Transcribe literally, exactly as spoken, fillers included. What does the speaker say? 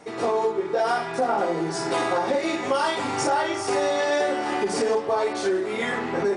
COVID baptized. I hate Mike Tyson, cause he'll bite your ear and then